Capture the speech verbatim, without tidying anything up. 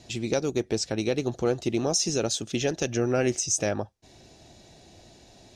specificato che per scaricare i componenti rimossi sarà sufficiente aggiornare il sistema.